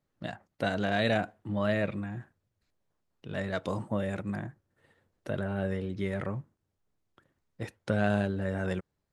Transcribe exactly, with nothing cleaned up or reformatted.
Mira, está la era moderna, la era posmoderna, está la edad del hierro, está la edad del